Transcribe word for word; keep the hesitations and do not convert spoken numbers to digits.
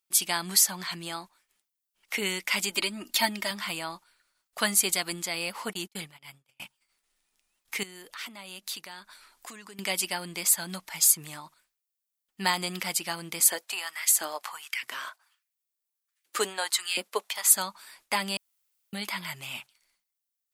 지가 무성하며 그 가지들은 견강하여 권세 잡은 자의 홀이 될 만한데 그 하나의 키가 굵은 가지 가운데서 높았으며 많은 가지 가운데서 뛰어나서 보이다가 분노 중에 뽑혀서 땅에 을 당하매